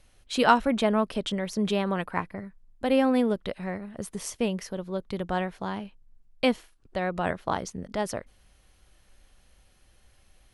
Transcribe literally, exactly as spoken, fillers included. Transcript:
She offered General Kitchener some jam on a cracker, but he only looked at her as the Sphinx would have looked at a butterfly, if there are butterflies in the desert.